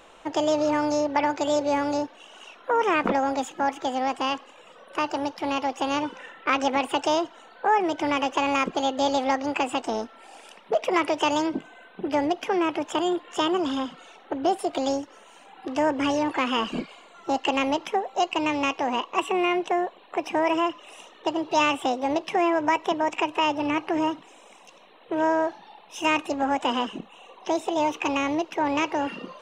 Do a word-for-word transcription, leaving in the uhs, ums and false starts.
के लिए भी होंगी, बड़ों के लिए भी होंगी और आप लोगों के सपोर्ट की ज़रूरत है ताकि मिट्ठू नैरो चैनल आगे बढ़ सके और मिट्ठू नैरो चैनल आपके लिए डेली व्लॉगिंग कर सके। मिट्ठू नैरो चैनल जो मिट्ठू नैरो चैनल चैनल है वो बेसिकली दो भाइयों का है, एक का नाम मिट्ठू, एक का नाम नाटू है। असल नाम तो कुछ और है लेकिन प्यार से जो मिट्ठू है वो बातें बहुत करता है, जो नाटू है वो शरारती बहुत है, तो इसलिए उसका नाम मिट्ठू और नाटू